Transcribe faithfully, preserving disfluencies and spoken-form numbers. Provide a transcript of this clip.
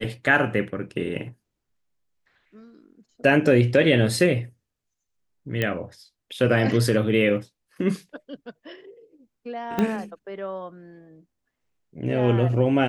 descarte porque Mm, tanto de historia no sé. Mira vos, yo también puse los griegos. Claro, pero mm, No, los claro, romanos.